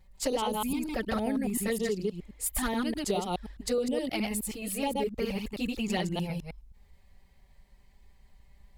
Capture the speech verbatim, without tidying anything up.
ਚਲਾਜ਼ੀਨ ਘਟਾਉਣ ਦੀ ਸਰਜਰੀ ਸਥਾਨਕ ਜਾਂ ਜਨਰਲ ਐਨਸਥੀਸੀਆ ਦੇ ਤਹਿਤ ਕੀਤੀ ਜਾਂਦੀ ਹੈ।